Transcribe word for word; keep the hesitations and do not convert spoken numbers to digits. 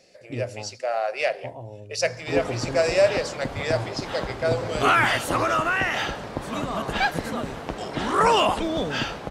actividad física diaria. Esa actividad física diaria es una actividad física que cada uno de nosotros...